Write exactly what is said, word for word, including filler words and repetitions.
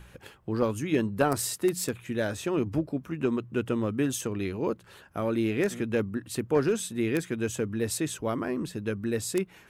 Aujourd'hui, il y a une densité de circulation, il y a beaucoup plus de, d'automobiles sur les routes. Alors, les risques de... C'est pas juste des risques de se blesser soi-même, c'est de blesser